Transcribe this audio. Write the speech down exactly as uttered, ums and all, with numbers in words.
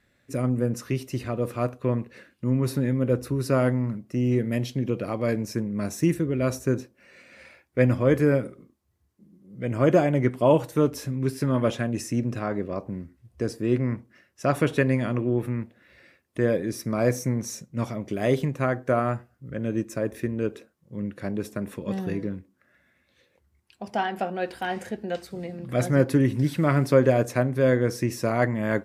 Wenn es richtig hart auf hart kommt. Nun muss man immer dazu sagen, die Menschen, die dort arbeiten, sind massiv überlastet. Wenn heute, wenn heute einer gebraucht wird, musste man wahrscheinlich sieben Tage warten. Deswegen Sachverständigen anrufen. Der ist meistens noch am gleichen Tag da, wenn er die Zeit findet, und kann das dann vor Ort ja. regeln. Auch da einfach neutralen Dritten dazu nehmen. Was man natürlich nicht machen sollte als Handwerker, sich sagen, ja,